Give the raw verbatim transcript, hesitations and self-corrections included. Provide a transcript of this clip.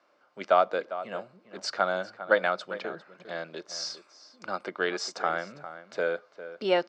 we thought that, you know, it's kind of, right now it's winter, and it's not the greatest time to be out